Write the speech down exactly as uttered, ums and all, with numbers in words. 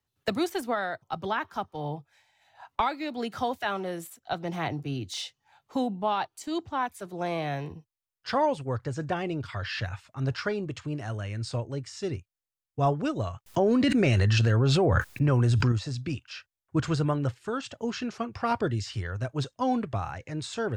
The Bruces were a Black couple, arguably co-founders of Manhattan Beach, who bought two plots of land. Charles worked as a dining car chef on the train between L A and Salt Lake City, while Willa owned and managed their resort, known as Bruce's Beach, which was among the first oceanfront properties here that was owned by and serviced